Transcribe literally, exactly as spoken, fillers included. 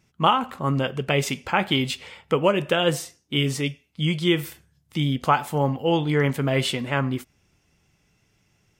mark on the, the basic package. But what it does is it, you give the platform all your information, how many